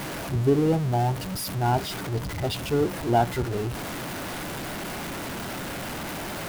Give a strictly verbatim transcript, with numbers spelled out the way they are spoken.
William Mount snatched with Hester laterally.